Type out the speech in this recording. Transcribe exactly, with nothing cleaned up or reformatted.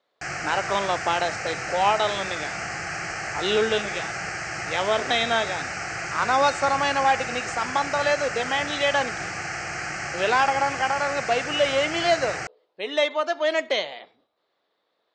నరకంలో పాడేస్తాయి. కోడళ్ళని కానీ అల్లుళ్ళని కానీ ఎవరినైనా కానీ అనవసరమైన వాటికి నీకు సంబంధం లేదు డిమాండ్లు చేయడానికి. నువ్వు ఇలా అడగడానికి అడగడానికి బైబిల్లో ఏమీ లేదు. పెళ్ళి అయిపోతే పోయినట్టే.